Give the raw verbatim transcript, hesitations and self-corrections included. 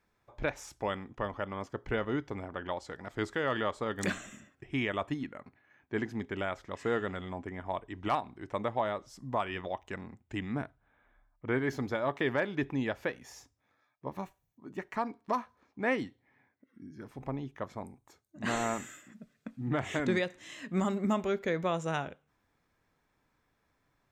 press på en, på en själv när man ska pröva ut de här jävla glasögonen. För jag ska ju ha glasögon hela tiden. Det är liksom inte läsglasögon eller någonting jag har ibland. Utan det har jag varje vaken timme. Och det är liksom så här, okej, okay, väldigt nya face. Va, va? Jag kan, va? Nej! Jag får panik av sånt. Men, men... Du vet, man, man brukar ju bara så här